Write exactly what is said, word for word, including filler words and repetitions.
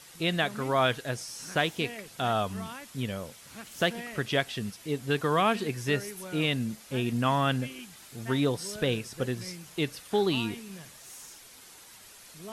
in that garage as psychic, um, you know, psychic projections. It, the garage exists in a non-real space, but it's it's fully